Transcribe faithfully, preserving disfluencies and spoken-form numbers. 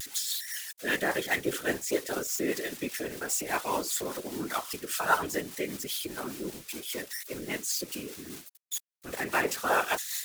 dadurch ein differenzierteres Bild entwickeln, was die Herausforderungen und auch die Gefahren sind, denen sich Kinder und Jugendliche im Netz begeben. Und ein weiterer